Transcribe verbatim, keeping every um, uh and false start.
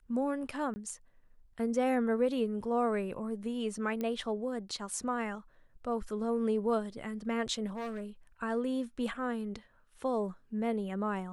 Morn comes, and ere meridian glory o'er these my natal wood shall smile, both lonely wood and mansion hoary, I leave behind full many a mile.